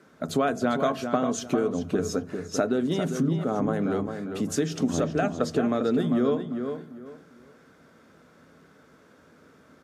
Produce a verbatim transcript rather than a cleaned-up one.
Tu vois, elle dit encore, je pense que, donc ça, ça devient flou quand même, là. Puis, tu sais, je trouve ça plate parce qu'à un moment donné, il y a...